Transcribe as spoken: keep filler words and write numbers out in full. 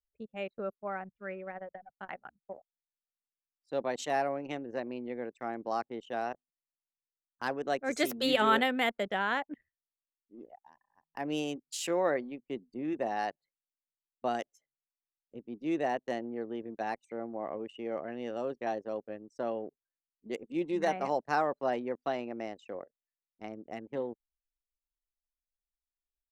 P K to a four on three rather than a five on four. So by shadowing him, does that mean you're gonna try and block his shot? I would like Or to see just you be do on it. him at the dot. Yeah, I mean, sure, you could do that, but if you do that, then you're leaving Backstrom or Oshie or any of those guys open. So y- if you do that the Right. whole power play, you're playing a man short, and and he'll